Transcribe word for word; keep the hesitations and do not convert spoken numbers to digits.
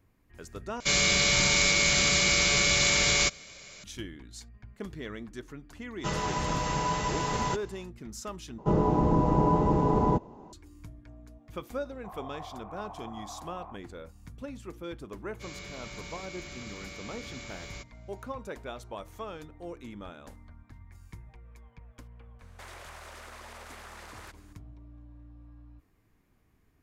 As the dial choose, comparing different periods or converting consumption. For further information about your new smart meter, please refer to the reference card provided in your information pack or contact us by phone or email.